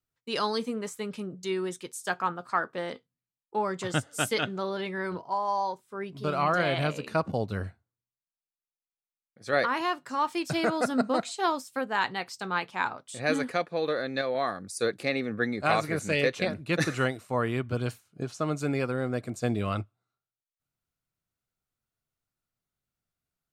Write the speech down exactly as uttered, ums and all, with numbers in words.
the only thing this thing can do is get stuck on the carpet or just sit in the living room all freaking But Ara, day. It has a cup holder. That's right. I have coffee tables and bookshelves for that next to my couch. It has a cup holder and no arms, so it can't even bring you coffee I was gonna from say, the kitchen. It can't get the drink for you, but if, if someone's in the other room, they can send you one.